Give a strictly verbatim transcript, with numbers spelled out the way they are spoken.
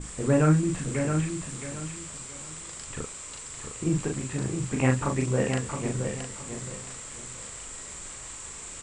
They ran underneath to the ran underneath to the ran underneath to it. Instantly to it. Began pumping lead. Began pumping lead.